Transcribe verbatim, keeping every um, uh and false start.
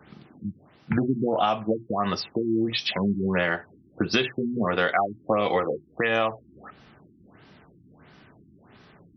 visible objects on the stage, changing their position or their alpha or their scale.